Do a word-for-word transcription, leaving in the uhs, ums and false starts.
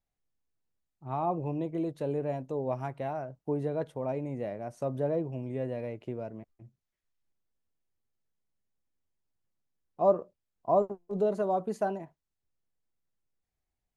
हाँ, घूमने के लिए चले रहे हैं तो वहाँ क्या, कोई जगह छोड़ा ही नहीं जाएगा, सब जगह ही घूम लिया जाएगा एक ही बार में। और और उधर से वापिस आने